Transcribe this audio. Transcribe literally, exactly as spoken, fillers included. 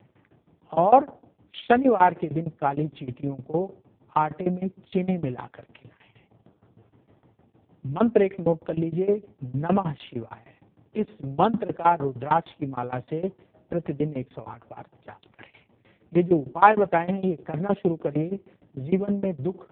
और शनिवार के दिन काली चींटियों को आटे में चीनी मिलाकर खिलाएं। मंत्र एक नोट कर लीजिए, नमः शिवाय। इस मंत्र का रुद्राक्ष की माला से प्रतिदिन एक सौ आठ बार जाप करें। ये जो उपाय बताए हैं ये करना शुरू करिए, जीवन में दुख